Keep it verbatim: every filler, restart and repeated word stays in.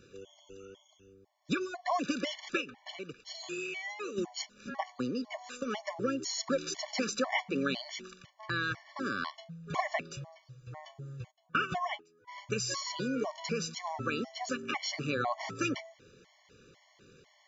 You want to be big. We need to make the right scripts to test your acting range. Uh-huh. Perfect. Alright. This scene will test your range as an action hero. Think.